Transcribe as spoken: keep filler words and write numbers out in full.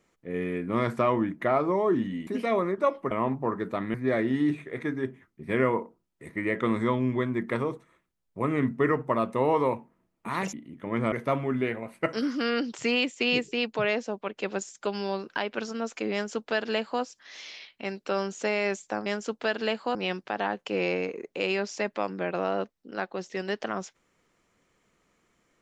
eh, dónde está ubicado y sí está bonito, pero no, porque también de ahí, es que, de- en serio, es que ya he conocido un buen de casos, ponen pero para todo. Ah, sí, y como es, está muy lejos. Ujú, sí, sí, sí, por eso, porque pues como hay personas que viven súper lejos, entonces también súper lejos, también para que ellos sepan, ¿verdad? La cuestión de transporte.